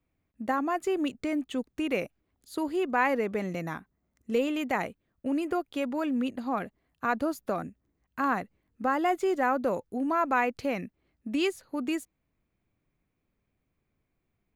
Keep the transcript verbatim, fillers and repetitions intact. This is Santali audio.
ᱫᱟᱢᱟᱡᱤ ᱢᱤᱫᱴᱟᱝ ᱪᱩᱠᱛᱤ ᱨᱮ ᱥᱩᱦᱤ ᱵᱟᱭ ᱨᱮᱵᱮᱱ ᱞᱮᱱᱟ, ᱞᱟᱹᱭ ᱞᱮᱫᱟᱭ ᱩᱱᱤ ᱫᱚ ᱠᱮᱵᱚᱞ ᱢᱤᱫᱦᱚᱲ ᱟᱫᱷᱥᱛᱚᱱ ᱟᱨ ᱵᱟᱞᱟᱡᱤ ᱨᱟᱣ ᱫᱚ ᱩᱢᱟᱵᱟᱝ ᱴᱷᱮᱱ ᱫᱤᱥ ᱦᱩᱫᱤᱥ